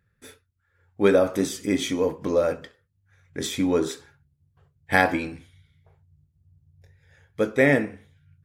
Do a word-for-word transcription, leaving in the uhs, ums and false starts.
without this issue of blood that she was having. But then